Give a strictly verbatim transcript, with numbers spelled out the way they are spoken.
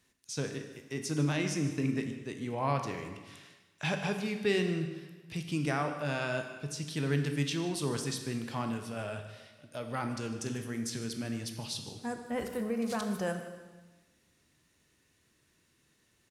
So it, it's an amazing thing that, that you are doing. H- have you been picking out uh, particular individuals, or has this been kind of uh, a random, delivering to as many as possible? Uh, it's been really random.